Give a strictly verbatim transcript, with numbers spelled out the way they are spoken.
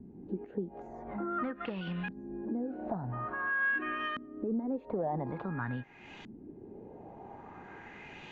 retreats, no games, no fun. They managed to earn a little money